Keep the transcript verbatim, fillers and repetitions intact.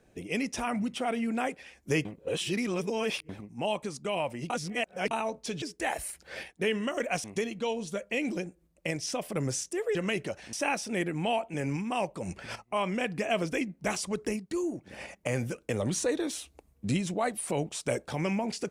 Anytime we try to unite, they Marcus Garvey, he's out to his death. They murdered us. Then he goes to England and suffered a mysterious Jamaica, assassinated Martin and Malcolm, uh, Medgar Evers. They, that's what they do. And, and let me say this, these white folks that come amongst the